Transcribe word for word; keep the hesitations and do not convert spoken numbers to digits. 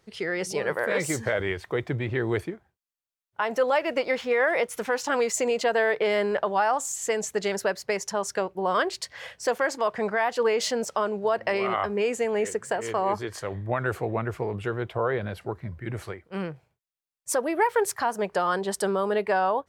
Curious well, Universe. Thank you, Patty. It's great to be here with you. I'm delighted that you're here. It's the first time we've seen each other in a while since the James Webb Space Telescope launched. So first of all, congratulations on what wow. an amazingly it, successful... It, it's a wonderful, wonderful observatory, and it's working beautifully. Mm. So we referenced Cosmic Dawn just a moment ago.